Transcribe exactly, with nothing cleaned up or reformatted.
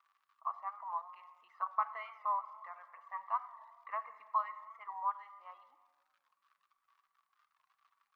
O sea, como que si sos parte de eso o si te representa, creo que sí podés hacer humor desde ahí.